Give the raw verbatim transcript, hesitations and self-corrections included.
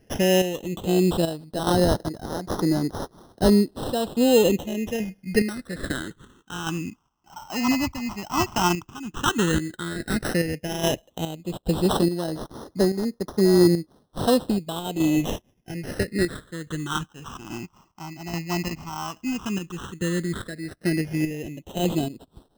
pull in terms of data and abstinence, and self-rule in terms of democracy. Um, one of the things that I found kind of troubling, uh, actually, about uh, this position was the link between healthy bodies and fitness for democracy. Um, and I wondered how, you know, from a disability studies point of view in the present,